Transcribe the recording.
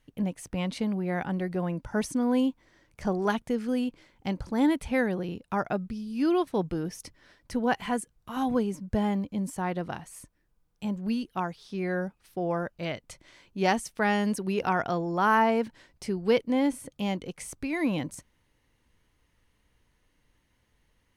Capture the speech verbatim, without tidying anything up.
and expansion we are undergoing personally, collectively, and planetarily are a beautiful boost to what has always been inside of us. And we are here for it. Yes, friends, we are alive to witness and experience